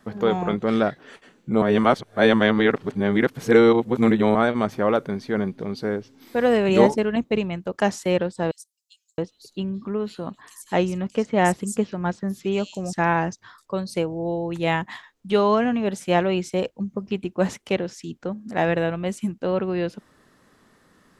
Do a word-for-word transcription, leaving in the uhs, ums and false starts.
puesto de No, pronto en la no haya más, haya mayor, mayor, pues Nebir, pero pues no le llama demasiado la atención, entonces pero debería yo, ser un experimento casero, ¿sabes? Pues, incluso hay unos que se hacen que son más sencillos, como sas, con cebolla. Yo en la universidad lo hice un poquitico asquerosito, la verdad no me siento orgulloso